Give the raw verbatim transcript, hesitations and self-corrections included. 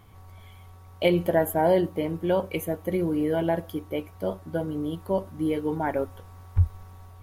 El trazado del templo es atribuido al arquitecto dominico Diego Maroto.